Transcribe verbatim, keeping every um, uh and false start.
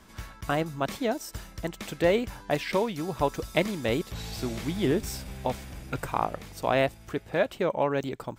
I'm Matthias, and today I show you how to animate the wheels of a car. So I have prepared here already a comp